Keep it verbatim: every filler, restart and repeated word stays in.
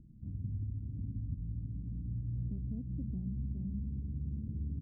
кота цыганского.